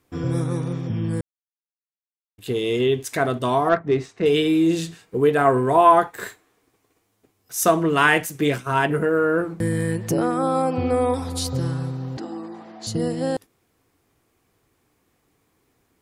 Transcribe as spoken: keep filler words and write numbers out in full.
Okay, it's kind of dark, the stage with a rock, some lights behind her.